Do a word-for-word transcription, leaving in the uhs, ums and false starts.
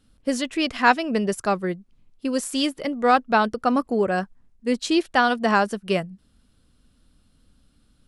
His retreat having been discovered, he was seized and brought bound to Kamakura, the chief town of the House of Gen.